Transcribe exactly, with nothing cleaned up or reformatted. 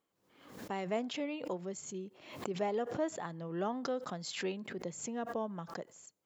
By venturing overseas, developers are no longer constrained to the Singapore markets.